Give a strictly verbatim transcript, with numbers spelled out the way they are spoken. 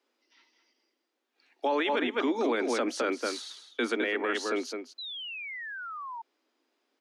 Well, even, well, even Google, Google in some sense, sense is a neighbor, neighbor since... since